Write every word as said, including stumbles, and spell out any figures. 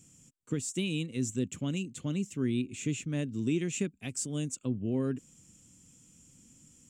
Christine is the twenty twenty-three SHSMD Leadership Excellence Award